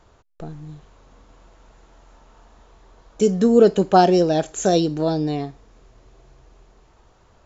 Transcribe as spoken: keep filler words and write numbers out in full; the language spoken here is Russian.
ты дура тупорылая овца ебаная